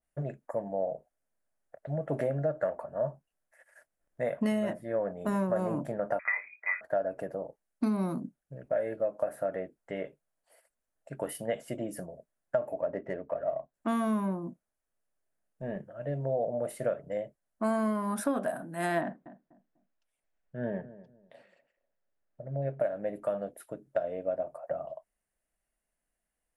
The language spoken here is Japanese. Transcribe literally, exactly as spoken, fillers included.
ソニックも、もともとゲームだったのかなね、同ね。じように、うまあ、ん人うん。気の高いキャラクターだけど、うん。それが映画化されて、結構しね、シリーズも何個か出てるから、うん。うん、あれも面白いね。うん、そうだよね。うん。あれもやっぱりアメリカの作った映画だから、